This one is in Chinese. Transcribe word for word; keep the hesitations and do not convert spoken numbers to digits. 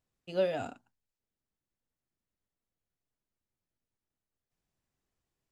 一个人。